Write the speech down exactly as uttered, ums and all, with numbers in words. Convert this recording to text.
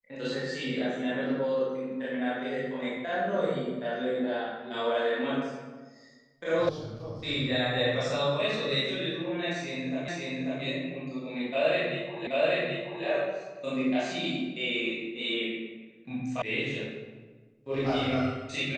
Entonces sí, al final me tocó tin- terminar de desconectarlo y darle la, la hora de muerte. Pero sí, ya, ya he pasado por eso. De hecho, yo tuve un accidente también junto con mi padre vehicular, padre vehicular donde casi eh, eh, de hecho, porque Claro, claro. sí,